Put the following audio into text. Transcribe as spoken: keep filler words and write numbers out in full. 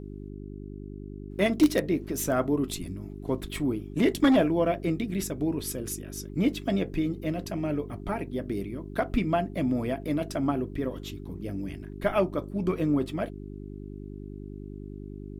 En tich adek saa aboro otieno, koth chwe. Liet manie alwora en digris aboro Celsius. Ng'ich manie piny en atamalo apar gi abiriyo, ka pi man e muya en atamalo piero ochiko gi ang'wen. Ka auka kudho e ng'wech mar